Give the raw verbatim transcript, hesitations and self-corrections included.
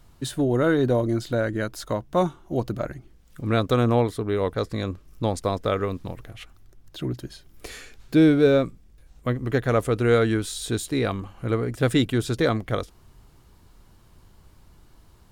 Det är svårare i dagens läge att skapa återbäring. Om räntan är noll så blir avkastningen någonstans där runt noll kanske. Troligtvis. Du, eh, man brukar kalla för ett rödljussystem, eller trafikljussystem kallas.